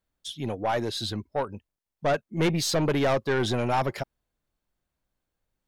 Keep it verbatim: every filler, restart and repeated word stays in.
you know, why this is important. But maybe somebody out there is in an avocado